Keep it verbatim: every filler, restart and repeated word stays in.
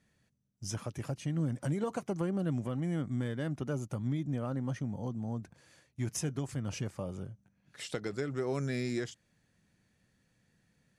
זה חתיכת שינוי. אני, אני לא אקח את הדברים האלה מובן מאליהם, אתה יודע, זה תמיד נראה לי משהו מאוד מאוד יוצא דופן השפע הזה. כשאתה גדל בעוני, יש